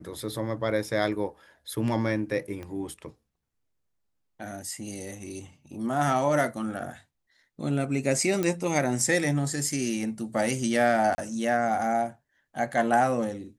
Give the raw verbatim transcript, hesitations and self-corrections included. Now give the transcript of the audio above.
Entonces eso me parece algo sumamente injusto. Así es, y, y más ahora con la, con la aplicación de estos aranceles, no sé si en tu país ya, ya ha, ha calado el,